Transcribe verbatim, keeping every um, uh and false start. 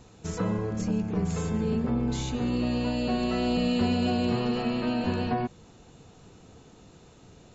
Salty glistening sheet.